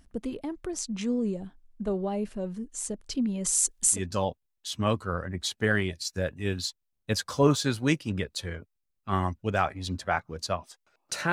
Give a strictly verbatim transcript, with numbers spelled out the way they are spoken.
But the Empress Julia, the wife of Septimius, the adult smoker, an experience that is as close as we can get to um, without using tobacco itself.